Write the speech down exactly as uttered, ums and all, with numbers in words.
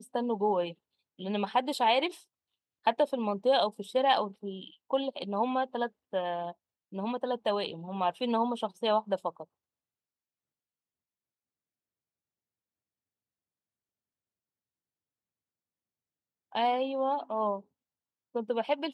استنوا جوّه، لإن ما حدش عارف حتى في المنطقة أو في الشارع أو في الكل إن هُم تلات إن هُم تلات توائم، هُم عارفين إن هُم شخصية واحدة فقط. أيوه، آه. كنت باحب